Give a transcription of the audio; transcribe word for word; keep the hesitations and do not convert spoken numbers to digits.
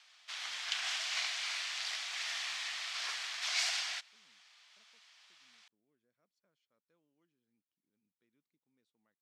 Para qualquer segmento hoje, é raro você achar, até hoje, no período que começou o Mark